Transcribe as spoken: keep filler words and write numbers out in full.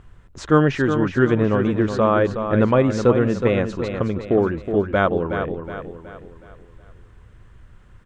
Skirmishers were driven in on either side, and the mighty Southern advance was coming forward in full battle array.